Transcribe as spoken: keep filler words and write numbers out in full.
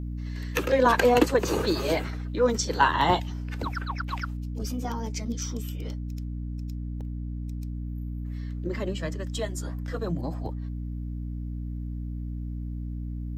对了，要做几笔，用起来。我现在要来整理数学。你们看刘璇这个卷子特别模糊。